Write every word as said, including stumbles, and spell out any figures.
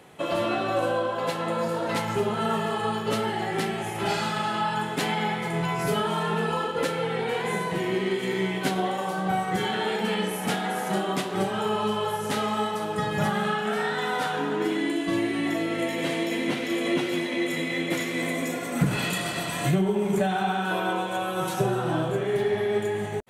Nunca sabré